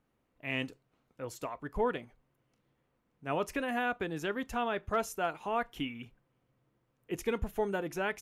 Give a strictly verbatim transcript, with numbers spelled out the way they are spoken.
and it'll stop recording. Now what's going to happen is every time I press that hotkey, it's going to perform that exact